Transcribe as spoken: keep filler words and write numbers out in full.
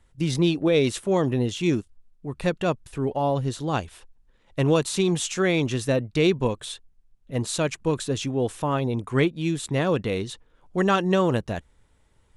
These neat ways formed in his youth were kept up through all his life. And what seems strange is that day books, and such books as you will find in great use nowadays, were not known at that time.